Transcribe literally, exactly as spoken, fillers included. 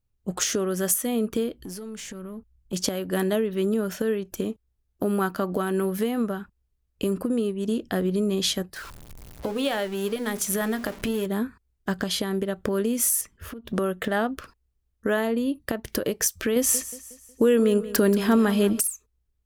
okushoroza sente z'omushoro ekya Uganda Revenue Authority omu mwaka gwa November enkumi ibiri abiri n'eshatu obu yabaire nakizaana akapiira akashambira Police Football Club, Rally Capital Express, Wilmington Hammerheads